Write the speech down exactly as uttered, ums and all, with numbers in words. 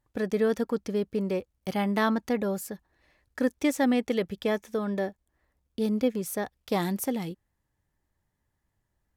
പ്രതിരോധ കുത്തിവയ്പ്പിൻറെ രണ്ടാമത്തെ ഡോസ് കൃത്യസമയത്ത് ലഭിക്കാത്തതോണ്ട് എൻറെ വിസ ക്യാൻസൽ ആയി.